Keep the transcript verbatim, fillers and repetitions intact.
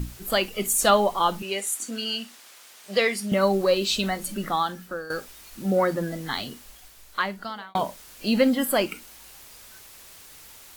It's like, it's so obvious to me. There's no way she meant to be gone for more than the night. I've gone out, even just like,